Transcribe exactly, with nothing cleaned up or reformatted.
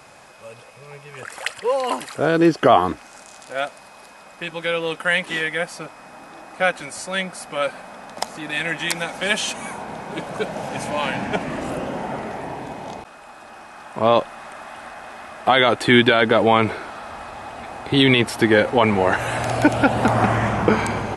Give you... Oh. And he's gone. Yeah. People get a little cranky, I guess, uh, catching slinks, but see the energy in that fish? It's fine. Well, I got two, Dad got one. He needs to get one more.